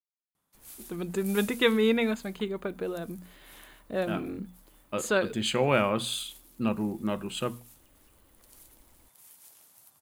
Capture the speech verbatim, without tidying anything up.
Men det, men det giver mening, hvis man kigger på et billede af dem. Ja. Um, og, så... og det sjove er også, når du, når du så